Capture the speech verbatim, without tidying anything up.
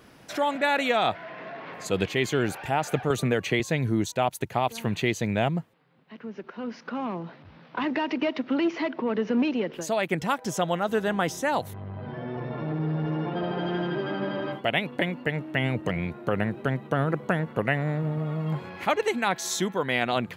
Strong daddy-ya! So the chasers pass the person they're chasing, who stops the cops from chasing them. That was a close call. I've got to get to police headquarters immediately. So I can talk to someone other than myself. How did they knock Superman unconscious?